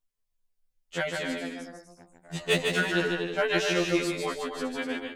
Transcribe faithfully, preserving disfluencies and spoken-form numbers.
Trying to, trying to showcase more to women.